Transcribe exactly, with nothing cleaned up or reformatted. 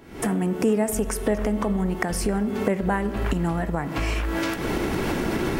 Mentiras y experta en comunicación verbal y no verbal.